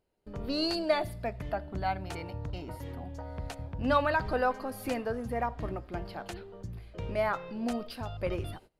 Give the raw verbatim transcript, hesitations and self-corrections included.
Divina, espectacular, miren esto. No me la coloco, siendo sincera, por no plancharla. Me da mucha pereza.